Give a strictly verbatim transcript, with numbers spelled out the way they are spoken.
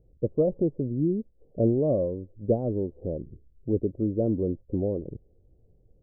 The freshness of youth and love dazzles him with its resemblance to morning.